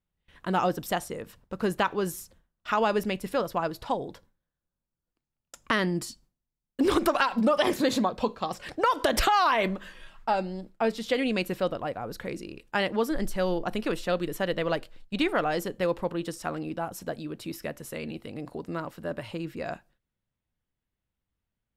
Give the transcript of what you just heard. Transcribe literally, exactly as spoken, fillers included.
and that I was obsessive, because that was how I was made to feel. That's what I was told. And not the, not the explanation of my podcast, not the time. Um, I was just genuinely made to feel that like I was crazy. And it wasn't until, I think it was Shelby that said it, they were like, you do realize that they were probably just telling you that so that you were too scared to say anything and call them out for their behavior.